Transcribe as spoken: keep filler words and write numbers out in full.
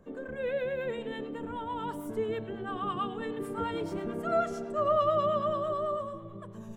Grünen Gras, die blauen Veilchen so stumm,